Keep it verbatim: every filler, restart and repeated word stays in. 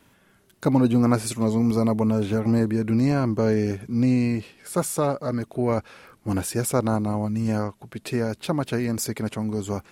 Kama unajiunga nasi, tunazungumza na Bwana Germain Biadunia ambaye ni sasa amekuwa mwanasiasa na anawania kupitia chama cha A N C kinachoongozwa